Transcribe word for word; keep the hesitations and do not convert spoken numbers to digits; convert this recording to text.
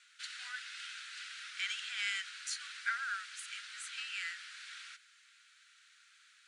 toward me, and he had two herbs in his hand.